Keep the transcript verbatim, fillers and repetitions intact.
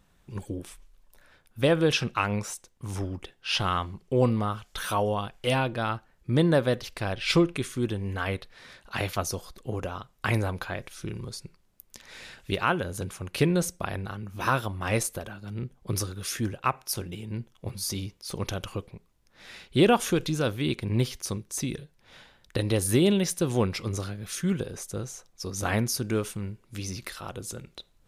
ein Ruf. Wer will schon Angst, Wut, Scham, Ohnmacht, Trauer, Ärger, Minderwertigkeit, Schuldgefühle, Neid, Eifersucht oder Einsamkeit fühlen müssen? Wir alle sind von Kindesbeinen an wahre Meister darin, unsere Gefühle abzulehnen und sie zu unterdrücken. Jedoch führt dieser Weg nicht zum Ziel. Denn der sehnlichste Wunsch unserer Gefühle ist es, so sein zu dürfen, wie sie gerade sind.